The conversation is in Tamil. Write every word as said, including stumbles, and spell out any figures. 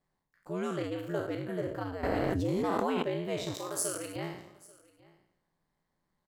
குழுல இவ்வளோ பெண்கள் இருக்காங்க, என்ன போய் பெண் வேஷம் போட சொல்றீங்க?